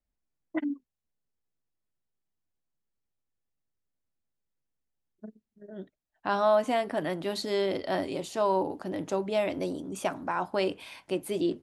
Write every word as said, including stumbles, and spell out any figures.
嗯，然后现在可能就是呃，也受可能周边人的影响吧，会给自己